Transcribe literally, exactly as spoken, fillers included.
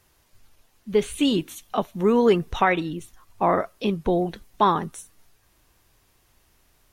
The seats of ruling parties are in bold fonts.